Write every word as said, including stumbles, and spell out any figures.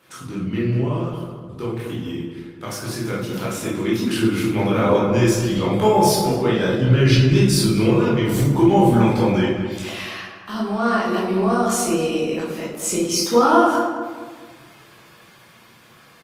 de mémoire d'Encrier, parce que c'est un titre assez poétique. Je, je demanderai à Rodney ce qu'il en pense, pourquoi il a imaginé ce nom-là, mais vous, comment vous l'entendez? Ah, moi, la mémoire, c'est en fait, c'est l'histoire.